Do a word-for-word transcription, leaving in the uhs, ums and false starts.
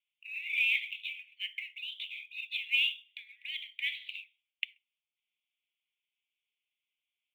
Est une voie publique située dans le de Paris.